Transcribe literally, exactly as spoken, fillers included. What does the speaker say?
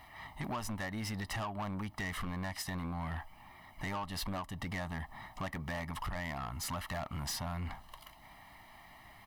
It wasn't that easy to tell one weekday from the next anymore. They all just melted together like a bag of crayons left out in the sun.